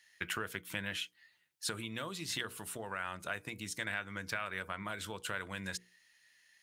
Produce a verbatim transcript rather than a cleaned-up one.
a terrific finish. So he knows he's here for four rounds. I think he's going to have the mentality of, I might as well try to win this.